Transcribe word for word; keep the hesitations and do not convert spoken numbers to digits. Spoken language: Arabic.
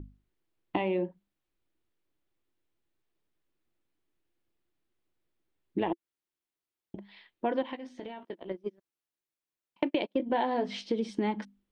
ايوه. لا، برضو الحاجة السريعة بتبقى لذيذة. تحبي اكيد بقى تشتري سناكس